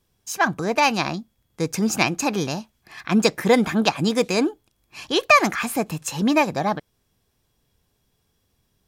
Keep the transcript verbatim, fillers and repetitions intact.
시방 뭐다냐? 너 정신 안 차릴래? 앉아 그런 단계 아니거든. 일단은 가서 대 재미나게 놀아볼.